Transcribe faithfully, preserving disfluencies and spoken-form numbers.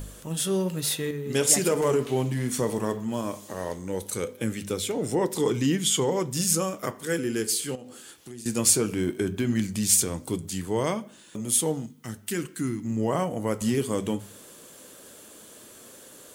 Bonjour, monsieur. Merci d'avoir répondu favorablement à notre invitation. Votre livre sort dix ans après l'élection présidentielle de deux mille dix en Côte d'Ivoire. Nous sommes à quelques mois, on va dire, donc